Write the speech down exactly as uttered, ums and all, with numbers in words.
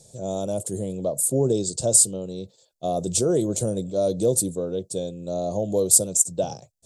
uh, and after hearing about four days of testimony, uh, the jury returned a uh, guilty verdict, and uh, homeboy was sentenced to die.